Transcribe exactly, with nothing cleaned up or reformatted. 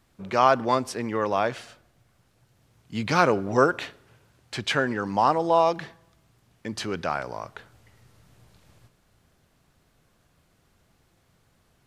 God wants in your life, you got to work to turn your monologue into a dialogue.